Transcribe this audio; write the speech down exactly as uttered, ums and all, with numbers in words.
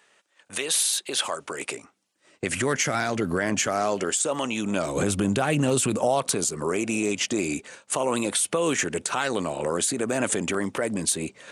This is heartbreaking. If your child or grandchild or someone you know has been diagnosed with autism or A D H D following exposure to Tylenol or acetaminophen during pregnancy,